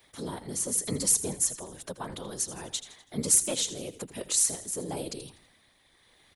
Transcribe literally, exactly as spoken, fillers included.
Politeness is indispensable if the bundle is large, and especially if the purchaser is a lady.